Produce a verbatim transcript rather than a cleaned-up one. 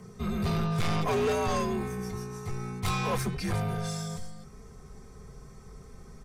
Our love, our forgiveness.